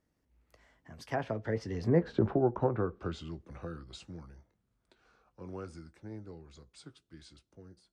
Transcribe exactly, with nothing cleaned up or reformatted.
Hem's cash log price today is mixed, and forward contract prices open higher this morning. On Wednesday, the Canadian dollar was up six basis points